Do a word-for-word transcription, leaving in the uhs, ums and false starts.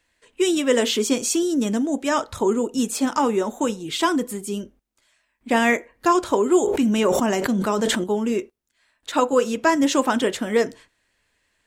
愿意为了实现新一年的目标投入一千澳元或以上的资金。然而，高投入并没有换来更高的成功率。超过一半的受访者承认，